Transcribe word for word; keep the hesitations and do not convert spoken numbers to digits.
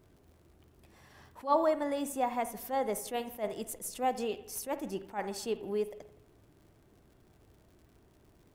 Huawei Malaysia has further strengthened its strategic partnership with